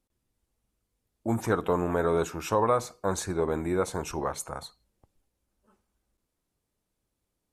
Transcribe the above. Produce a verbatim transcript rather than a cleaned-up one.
Un cierto número de sus obras han sido vendidas en subastas.